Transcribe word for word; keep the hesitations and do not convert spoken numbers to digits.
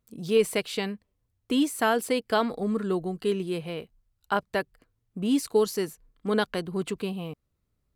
یہ سیکشن تیس سال سے کم عمر لوگوں کے لیے ہے اب تک بیس کورسز منعقد ہو چکے ہیں۔